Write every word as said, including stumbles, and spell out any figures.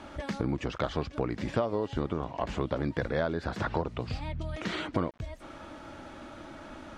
en muchos casos politizados, en otros absolutamente reales, hasta cortos. Bueno,